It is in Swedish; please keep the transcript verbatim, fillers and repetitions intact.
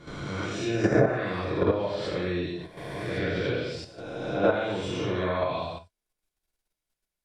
Då ska vi